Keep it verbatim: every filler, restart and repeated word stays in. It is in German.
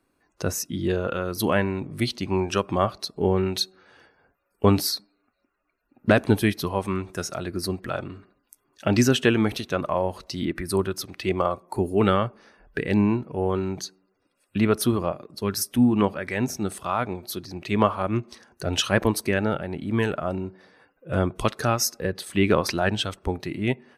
dass ihr äh, so einen wichtigen Job macht, und uns bleibt natürlich zu hoffen, dass alle gesund bleiben. An dieser Stelle möchte ich dann auch die Episode zum Thema Corona beenden, und lieber Zuhörer, solltest du noch ergänzende Fragen zu diesem Thema haben, dann schreib uns gerne eine E-Mail an äh, podcast at pflegeausleidenschaft punkt de